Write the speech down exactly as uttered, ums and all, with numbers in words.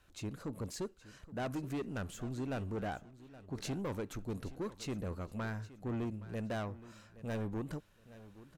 Chiến không còn sức đã vĩnh viễn nằm xuống dưới làn mưa đạn. Cuộc chiến bảo vệ chủ quyền Tổ quốc trên đèo Gạc Ma, Cô Linh, Landau ngày mười bốn tháng